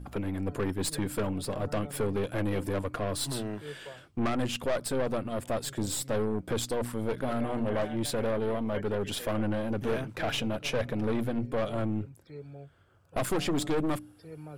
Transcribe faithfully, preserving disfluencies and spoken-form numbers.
happening in the previous two films that I don't feel that any of the other cast mm. managed quite to. I don't know if that's because they were all pissed off with it going on, or like you said earlier on, maybe they were just phoning it in a bit yeah. and cashing that check and leaving. But um, I thought she was good, and I